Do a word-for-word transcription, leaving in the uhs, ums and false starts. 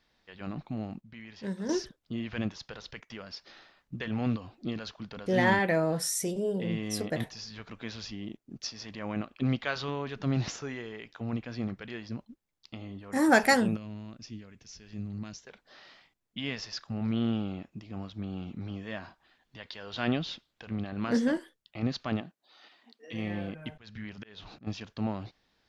yo, ¿no? Como vivir Ujú. ciertas y diferentes perspectivas del mundo y de las culturas del mundo. Claro, sí, Eh, súper. entonces yo creo que eso sí, sí sería bueno. En mi caso, yo también estudié comunicación y periodismo. Eh, yo Ah, ahorita estoy bacán. haciendo, sí, yo ahorita estoy haciendo un máster. Y ese es como mi, digamos, mi, mi idea. De aquí a dos años, terminar el máster Ujú. en España, eh, y pues vivir de eso, en cierto modo.